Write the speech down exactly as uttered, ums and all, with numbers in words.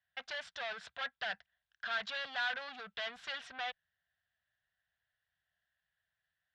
चे स्टॉल्स पडटात. खाजें, लाडू, युटेन्सिल्स मेळ